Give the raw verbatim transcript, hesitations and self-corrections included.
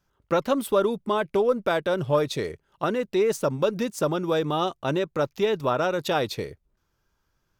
પ્રથમ સ્વરૂપમાં tone pattern હોય છે અને તે સંબંધિત સમન્વયમાં અને પ્રત્યય દ્વારા રચાય છે.